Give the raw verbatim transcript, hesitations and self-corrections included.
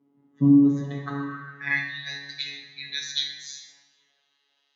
pharmaceutical and healthcare industries.